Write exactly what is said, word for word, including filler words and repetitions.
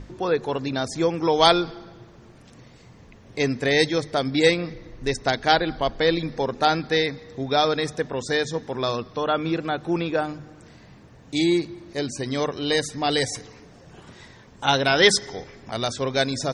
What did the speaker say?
grupo de coordinación global, entre ellos también destacar el papel importante jugado en este proceso por la doctora Mirna Cunningham y el señor Les Maleser. Agradezco a las organizaciones